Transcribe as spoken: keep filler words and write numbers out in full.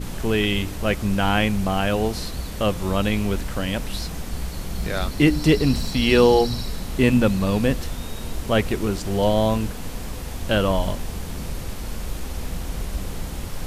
like nine miles of running with cramps. Yeah. It didn't feel in the moment like it was long at all.